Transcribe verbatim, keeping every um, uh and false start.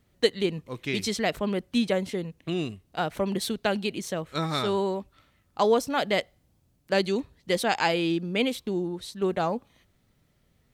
third lane, okay. which is like from the T junction, mm. uh, from the Sultan Gate itself. Uh-huh. So I was not that laju. That's why I managed to slow down.